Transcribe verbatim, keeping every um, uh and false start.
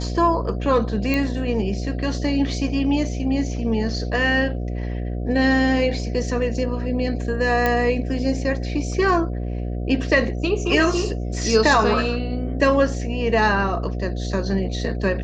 estão, pronto, desde o início que eles têm investido imenso, imenso, imenso uh, na investigação e desenvolvimento da inteligência artificial. E, portanto, sim, sim, eles sim. estão, eles têm... estão a seguir a... Portanto, os Estados Unidos estão